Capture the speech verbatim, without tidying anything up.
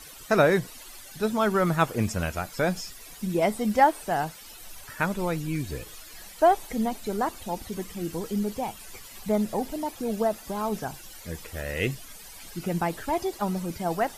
Hello. Does my room have internet access? Yes, it does, sir. How do I use it? First, connect your laptop to the cable in the desk. Then open up your web browser. Okay. You can buy credit on the hotel website.